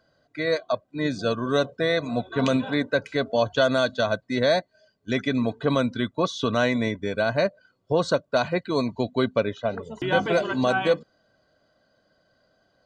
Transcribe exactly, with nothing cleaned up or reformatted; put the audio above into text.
के अपनी ज़रूरतें मुख्यमंत्री तक के पहुंचाना चाहती है, लेकिन मुख्यमंत्री को सुनाई नहीं दे रहा है। हो सकता है कि उनको कोई परेशानी हो। मध्य